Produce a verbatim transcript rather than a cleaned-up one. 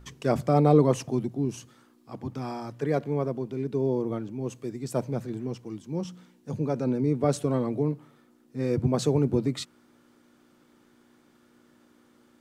Και αυτά ανάλογα στους κωδικούς από τα τρία τμήματα που αποτελείται ο οργανισμός Παιδική Σταθμή Αθλητισμός Πολιτισμός έχουν κατανεμεί βάσει των αναγκών ε, που μας έχουν υποδείξει.